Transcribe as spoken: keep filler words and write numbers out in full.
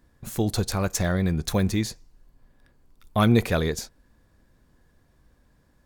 full totalitarian in the twenties. I'm Nick Elliott.